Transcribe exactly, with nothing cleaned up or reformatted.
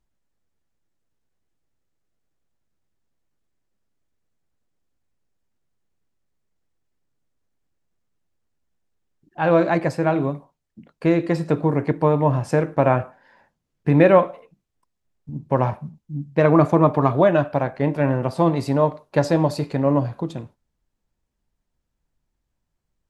Algo, hay que hacer algo. ¿Qué, qué se te ocurre? ¿Qué podemos hacer para, primero, por las, de alguna forma por las buenas, para que entren en razón? Y si no, ¿qué hacemos si es que no nos escuchan?